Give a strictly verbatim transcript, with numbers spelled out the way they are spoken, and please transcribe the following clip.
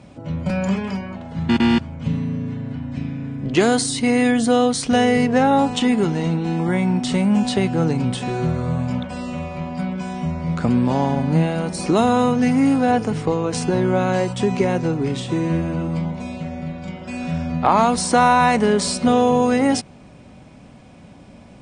Just hear those sleigh bells jiggling, ring ting tickling too. Come on, it's lovely weather for a sleigh ride together with you. Outside the snow is